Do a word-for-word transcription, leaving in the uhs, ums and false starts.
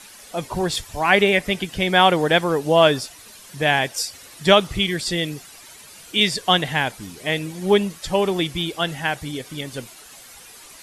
of course, Friday, I think it came out, or whatever it was, that Doug Peterson is unhappy and wouldn't totally be unhappy if he ends up